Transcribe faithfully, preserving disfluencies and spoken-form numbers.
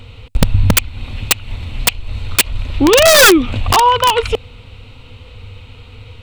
Woo! Oh, that was